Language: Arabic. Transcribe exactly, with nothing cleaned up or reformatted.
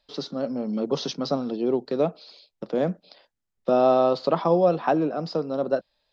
يبصش ما ما يبصش مثلا لغيره وكده. انت فاهم؟ فالصراحه هو الحل الامثل ان انا بدات